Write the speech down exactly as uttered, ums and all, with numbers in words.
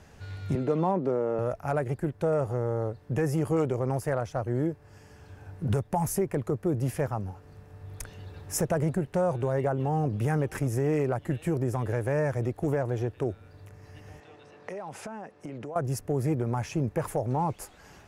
Il demande à l'agriculteur désireux de renoncer à la charrue de penser quelque peu différemment. Cet agriculteur doit également bien maîtriser la culture des engrais verts et des couverts végétaux. Et enfin, il doit disposer de machines performantes